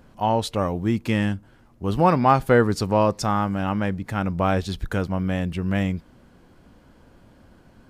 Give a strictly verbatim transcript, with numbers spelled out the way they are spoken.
All-Star Weekend was one of my favorites of all time, and I may be kind of biased just because my man Jermaine